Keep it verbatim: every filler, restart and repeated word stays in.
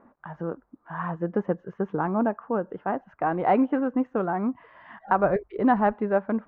also ah, sind das jetzt, ist das lang oder kurz? Ich weiß es gar nicht. Eigentlich ist es nicht so lang, aber irgendwie innerhalb dieser fünf